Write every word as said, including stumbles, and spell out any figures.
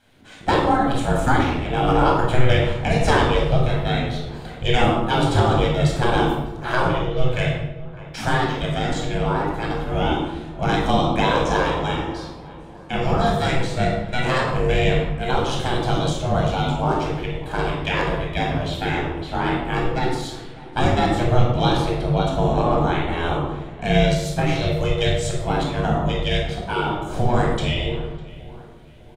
That word is refreshing, you know, an opportunity. Anytime you look at things, you know, I was telling you this kind of how you look at tragic events in your life kind of through a, what I call a God's eye lens. And one of the things that, that happened to me, and, and I'll just kind of tell the stories, I was watching people kind of gather together as families, right? And that's, I think that's a real blessing to what's going on right now, especially if we get sequestered or we get um, quarantined.